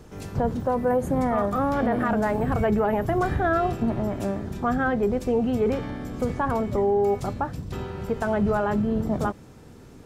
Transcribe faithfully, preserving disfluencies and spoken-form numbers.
Satu toplesnya. Oh, oh, dan hmm. harganya, harga jualnya teh mahal. Hmm. Mahal, jadi tinggi, jadi susah untuk apa? Kita ngejual lagi. Hmm.